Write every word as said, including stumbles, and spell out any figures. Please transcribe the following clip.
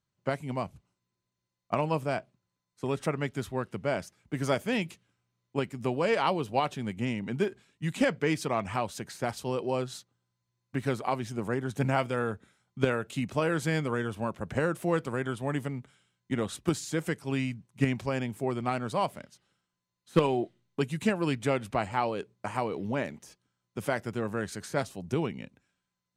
backing him up. I don't love that. So let's try to make this work the best. Because I think, like, the way I was watching the game, and th- you can't base it on how successful it was, because obviously the Raiders didn't have their their key players in. The Raiders weren't prepared for it. The Raiders weren't even, you know, specifically game planning for the Niners offense. So, like, you can't really judge by how it how it went, the fact that they were very successful doing it.